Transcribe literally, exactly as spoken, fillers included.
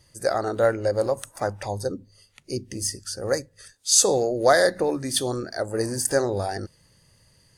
is the another level of five thousand eighty-six. All right, so why I told this one a resistance line,